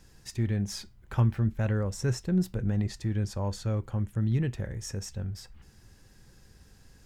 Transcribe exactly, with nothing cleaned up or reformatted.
Students come from federal systems, but many students also come from unitary systems.